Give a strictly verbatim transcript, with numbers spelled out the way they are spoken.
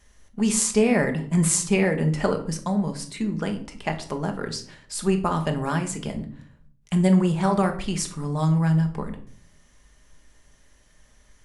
We stared and stared until it was almost too late to catch the levers, sweep off, and rise again, and then we held our peace for a long run upward.